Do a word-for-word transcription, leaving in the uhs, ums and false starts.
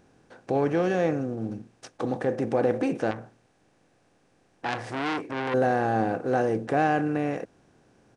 Pollo en como que tipo arepita. Así la, la de carne.